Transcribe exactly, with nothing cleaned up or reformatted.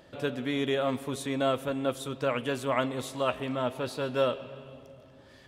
تدبير أنفسنا، فالنفس تعجز عن إصلاح ما فسد،